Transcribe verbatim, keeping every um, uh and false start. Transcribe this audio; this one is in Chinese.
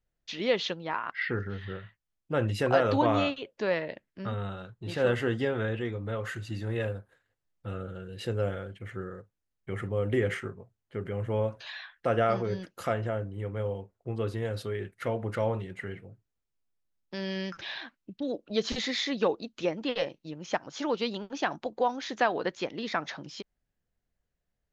职业生涯。是是是。那你现在呃，多的话，捏对，嗯，嗯，你现在你说。是因为这个没有实习经验，呃，现在就是有什么劣势吗？就是比方说，大家会嗯看一下你有没有工作经验，所以招不招你这种。嗯，不，也其实是有一点点影响的。其实我觉得影响不光是在我的简历上呈现。